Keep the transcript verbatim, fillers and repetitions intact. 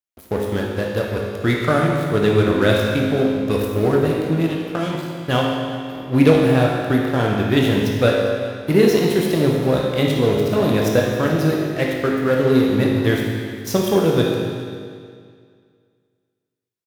enforcement that dealt with pre-crimes, where they would arrest people before they committed crimes. Now, we don't have pre-crime divisions, but it is interesting of what Angelo was telling us, that forensic experts readily admit that there's some sort of a